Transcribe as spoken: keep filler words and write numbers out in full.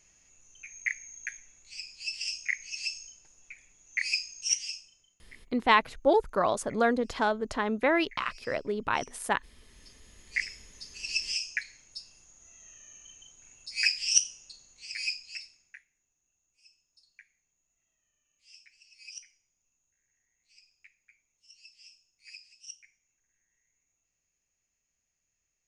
In fact, both girls had learned to tell the time very accurately by the sun.